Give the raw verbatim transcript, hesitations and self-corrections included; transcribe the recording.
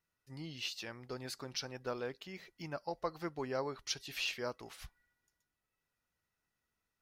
Dni iściem do nieskończenie dalekich i na opak wybujałych przeciwświatów.